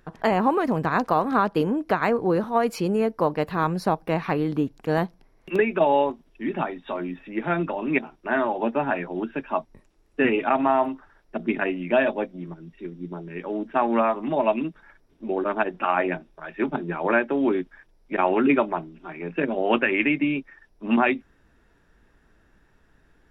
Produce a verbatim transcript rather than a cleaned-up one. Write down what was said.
誒，可唔可以同大家講下點解會開始呢一個嘅探索嘅系列嘅咧？呢個主題誰是香港人咧，我覺得係好適合，即係啱啱特別係而家有個移民潮，移民嚟澳洲啦。咁我諗無論係大人同埋小朋友咧，都會有呢個問題嘅，即係我哋呢啲唔係